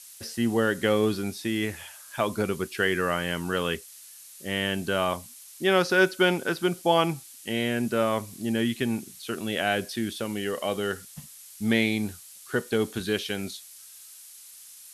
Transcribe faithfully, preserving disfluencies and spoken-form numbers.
see where it goes and see how good of a trader I am, really. And uh, you know, so it's been it's been fun, and uh, you know, you can certainly add to some of your other main crypto positions